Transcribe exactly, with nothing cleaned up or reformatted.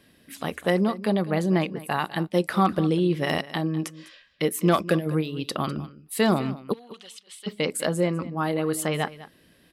like they're not going to resonate with that, and they can't believe it, and it's not going to read on film. All the specifics, as in why they would say that